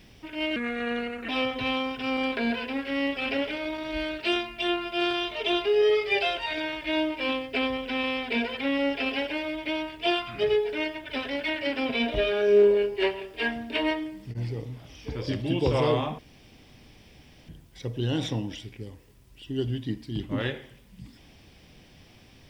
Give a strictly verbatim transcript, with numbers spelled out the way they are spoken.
Ça, c'est beau, ça. Hein? Ça s'appelait Un songe, cette là. Je me souviens du titre. Oui.